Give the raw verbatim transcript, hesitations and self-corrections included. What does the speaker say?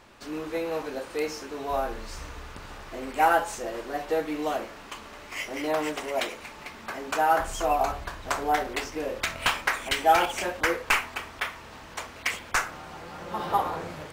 moving over the face of the waters. And God said, let there be light. And there was light. And God saw that the light was good. And God separated...